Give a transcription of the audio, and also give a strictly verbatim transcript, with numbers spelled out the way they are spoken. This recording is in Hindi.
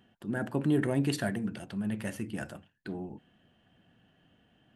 तो मैं आपको अपनी ड्राइंग की स्टार्टिंग बताता हूँ मैंने कैसे किया था। तो